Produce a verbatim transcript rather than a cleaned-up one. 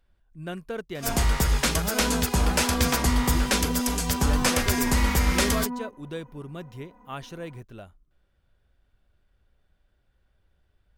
नंतर त्याने महाराणा प्रताप यांच्याकडे मेवाडच्या उदयपूरमध्ये आश्रय घेतला.